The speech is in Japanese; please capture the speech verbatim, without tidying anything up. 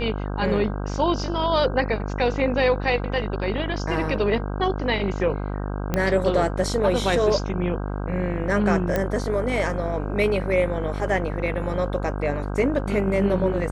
あの、うん。掃除のなんか使う洗剤を変えたりとかいろいろしてるけど、やっあ直ってないんですよ。あ、なるほど。ちょっと私も一アドバイスし緒。てみようん、なう。うんかあたん。私もね、あの目に触れるもの、肌に触れるものとかってあの全部天然のものです